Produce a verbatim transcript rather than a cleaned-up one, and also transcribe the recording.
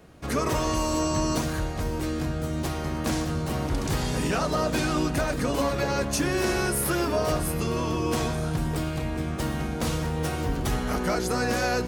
Круг. Я ловил, как ловят чистый воздух, а каждое